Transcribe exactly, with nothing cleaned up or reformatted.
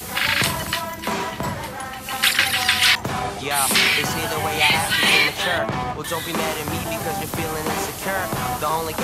Yeah, they say the way I act is immature. Well, don't be mad at me because you're feeling insecure. The only